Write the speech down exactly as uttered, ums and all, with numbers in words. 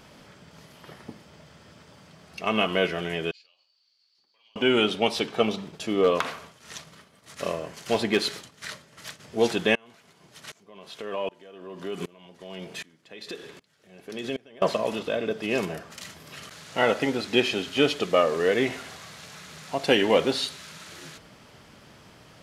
I'm not measuring any of this. What I'll do is once it comes to, uh, uh, once it gets wilted down, I'm going to stir it all together real good, and then I'm going to taste it. And if it needs anything else, I'll just add it at the end there. All right, I think this dish is just about ready. I'll tell you what, this